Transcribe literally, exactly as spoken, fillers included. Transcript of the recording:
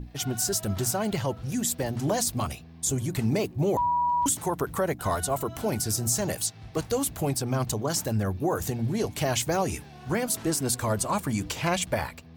management system designed to help you spend less money so you can make more. Most corporate credit cards offer points as incentives, but those points amount to less than their worth in real cash value. Ramps business cards offer you cash back